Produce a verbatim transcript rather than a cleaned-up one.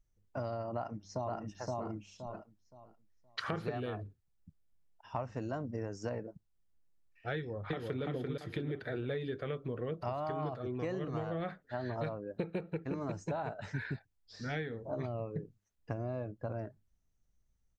آه لا مش صعب، لا مش مش حاسس صعب، إنها مش مش صعب. مش حرف جاية معايا. اللام. حرف اللام، ايه ده ازاي ده؟ ايوه، حرف اللام موجود في كلمه الليل ثلاث مرات وفي كلمه اه في النهار الكلمة. مره واحده. يا نهار ابيض، كلمة نفسها. ايوه. يا نهار ابيض. تمام تمام.